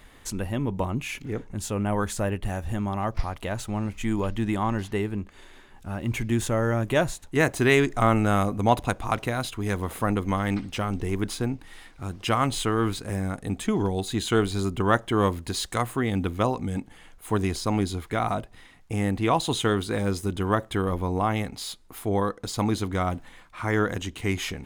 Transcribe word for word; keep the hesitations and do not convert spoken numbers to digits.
Listen to him a bunch. Yep. And so now we're excited to have him on our podcast. Why don't you uh, do the honors, Dave, and uh, introduce our uh, guest? Yeah, today on uh, the Multiply podcast, we have a friend of mine, John Davidson. Uh, John serves uh, in two roles. He serves as the Director of Discovery and Development for the Assemblies of God, and he also serves as the Director of Alliance for Assemblies of God Higher Education.